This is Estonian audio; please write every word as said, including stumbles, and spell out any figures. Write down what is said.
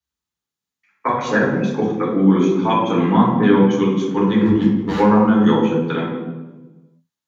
Kaks järgmist kohta kuulusid Haapsalu maanteejooksul spordijuhi ja korralnäojooksjatele.